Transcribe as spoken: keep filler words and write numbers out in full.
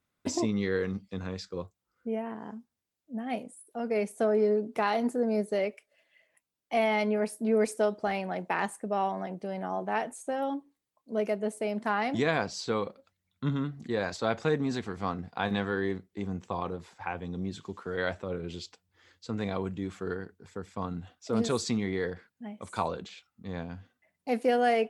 senior in, in high school. Yeah. Nice. Okay. So you got into the music and you were, you were still playing like basketball and like doing all that still like at the same time? Yeah. So, mm-hmm, yeah. So I played music for fun. I never e- even thought of having a musical career. I thought it was just something I would do for, for fun. So until senior year nice. Of college. Yeah. I feel like